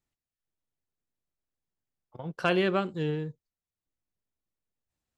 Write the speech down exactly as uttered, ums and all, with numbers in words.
Tamam, kaleye ben e,